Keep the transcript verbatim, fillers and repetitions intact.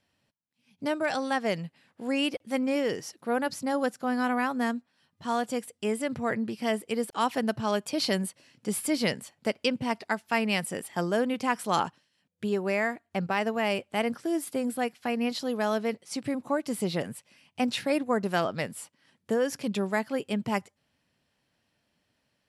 Number eleven, read the news. Grown-ups know what's going on around them. Politics is important because it is often the politicians' decisions that impact our finances. Hello, new tax law. Be aware, and by the way, that includes things like financially relevant Supreme Court decisions and trade war developments. Those can directly impact